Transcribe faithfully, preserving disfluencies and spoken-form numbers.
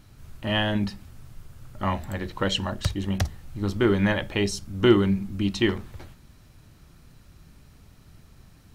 and, oh, I did question mark, excuse me, equals boo, and then it pastes boo in B two.